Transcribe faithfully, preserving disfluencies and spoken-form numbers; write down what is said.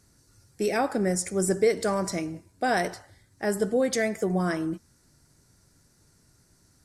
The alchemist was a bit daunting, but, as the boy drank the wine,